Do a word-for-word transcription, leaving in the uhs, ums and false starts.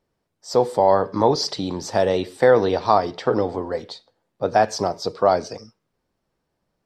So far, most teams had a fairly high turnover rate, but that's not surprising.